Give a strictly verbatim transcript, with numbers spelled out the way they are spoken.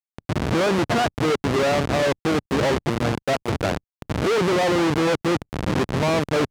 The only track to the ground are forty ultimate that was that. Here's the rubbery vehicles, the command post